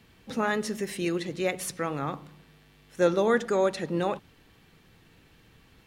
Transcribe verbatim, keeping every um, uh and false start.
plant of the field had yet sprung up, for the Lord God had not